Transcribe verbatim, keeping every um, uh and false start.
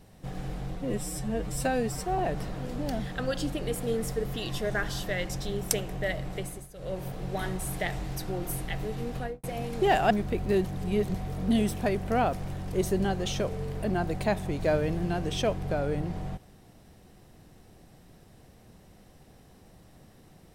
It's so sad. Yeah. And what do you think this means for the future of Ashford? Do you think that this is sort of one step towards everything closing? Yeah, you pick the your newspaper up, it's another shop, another cafe going, another shop going.